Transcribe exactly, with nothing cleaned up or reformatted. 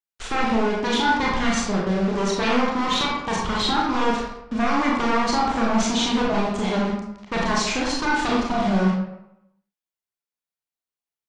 Further, the shortcut password for this rail worship is passion, love, vulnerable vows or promises you have made to him, but has trust or faith in him.